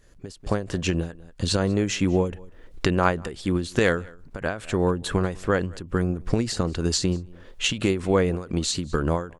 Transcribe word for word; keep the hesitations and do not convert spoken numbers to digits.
Miss Plantagenet, as I knew she would, denied that he was there, but afterwards, when I threatened to bring the police onto the scene, she gave way and let me see Bernard.